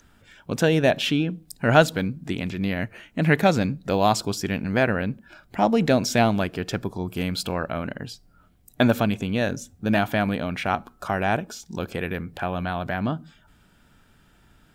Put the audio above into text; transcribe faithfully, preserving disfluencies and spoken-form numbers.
will tell you that she, her husband, the engineer, and her cousin, the law school student and veteran, probably don't sound like your typical game store owners. And the funny thing is, the now family-owned shop, Card Addicts, located in Pelham, Alabama,